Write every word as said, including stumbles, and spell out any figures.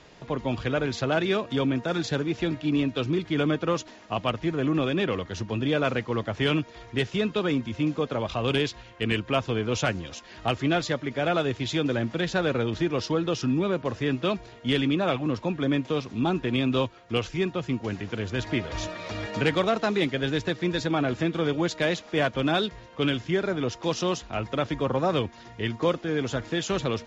por congelar el salario y aumentar el servicio en quinientos mil kilómetros a partir del uno de enero, lo que supondría la recolocación de ciento veinticinco trabajadores en el plazo de dos años. Al final se aplicará la decisión de la empresa de reducir los sueldos un nueve por ciento y eliminar algunos complementos, manteniendo los ciento cincuenta y tres despidos. Recordar también que desde este fin de semana el centro de Huesca es peatonal con el cierre de los cosos al tráfico rodado, el corte de los accesos a los